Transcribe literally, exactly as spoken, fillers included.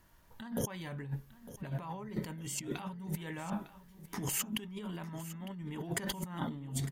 Incroyable ! La parole est à Monsieur Arnaud Viala, pour soutenir l'amendement numéro quatre-vingt-onze.